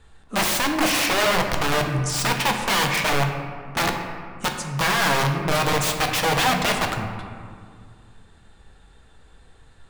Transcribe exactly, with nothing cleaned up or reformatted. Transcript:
The sun was shining through in such a fashion that its bearing made inspection very difficult.